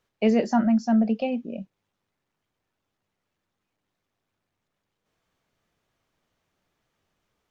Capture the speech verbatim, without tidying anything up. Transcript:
Is it something somebody gave you?